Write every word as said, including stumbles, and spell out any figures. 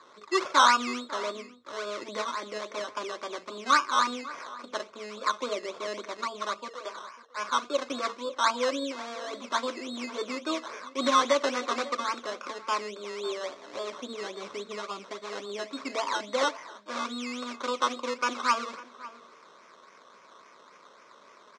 kusam, kalian uh, udah ada kayak tanda-tanda penuaan seperti aku ya guys ya, karena umur aku tuh udah uh, hampir tiga puluh tahun uh, di tahun ini, jadi itu udah ada tanda-tanda penuaan kerutan di uh, sini lah guys. Jadi kalau misalnya kalian lihat tuh sudah ada um, kerutan-kerutan halus